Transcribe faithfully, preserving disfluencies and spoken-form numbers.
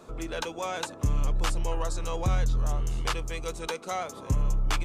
Bleed like the wise. Uh, I put some more rocks in the watch. Uh, middle finger to the cops. Uh,